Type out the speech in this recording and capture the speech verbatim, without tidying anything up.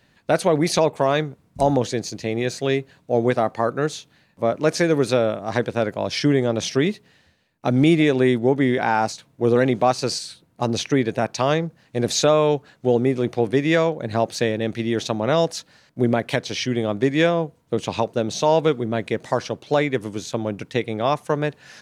That's why we solve crime almost instantaneously or with our partners. But let's say there was a, a hypothetical, a shooting on the street. Immediately, we'll be asked, were there any buses on the street at that time? And if so, we'll immediately pull video and help, say, an M P D or someone else. We might catch a shooting on video, which will help them solve it. We might get partial plate if it was someone taking off from it.